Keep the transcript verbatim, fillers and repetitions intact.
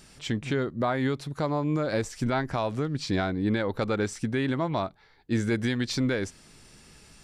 Çünkü ben YouTube kanalını eskiden kaldığım için, yani yine o kadar eski değilim ama izlediğim için de eski.